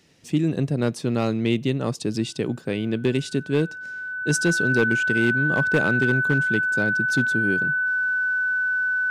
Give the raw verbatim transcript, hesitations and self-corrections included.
vielen internationalen Medien aus der Sicht der Ukraine berichtet wird, ist es unser Bestreben, auch der anderen Konfliktseite zuzuhören.